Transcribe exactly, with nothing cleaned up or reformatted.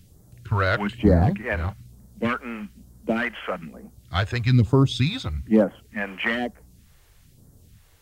Correct. Was Jack, mm-hmm. and Martin died suddenly. I think in the first season. Yes, and Jack